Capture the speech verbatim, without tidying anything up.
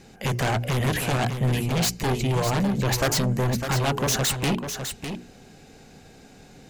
eta energia ministerioan gastatzen den halako zazpi